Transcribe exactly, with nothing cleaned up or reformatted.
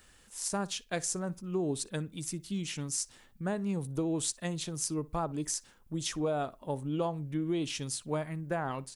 Such excellent laws and institutions, many of those ancient republics which were of long durations were endowed